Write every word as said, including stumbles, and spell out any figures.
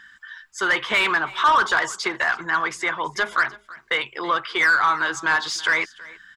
So they came and apologized to them. Now we see a whole different thing, look here on those magistrates.